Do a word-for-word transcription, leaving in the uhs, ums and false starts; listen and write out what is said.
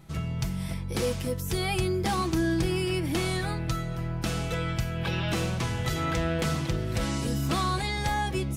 It kept saying don't believe him. You fall in love, you